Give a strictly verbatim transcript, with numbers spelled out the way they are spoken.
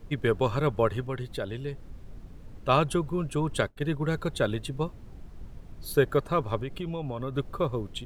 ଇ ବ୍ୟବହାର ବଢ଼ି ବଢ଼ି ଚାଲିଲେ, ତା' ଯୋଗୁଁ ଯୋଉ ଚାକିରିଗୁଡ଼ାକ ଚାଲିଯିବ, ସେ କଥା ଭାବିକି ମୋ' ମନଦୁଃଖ ହଉଚି ।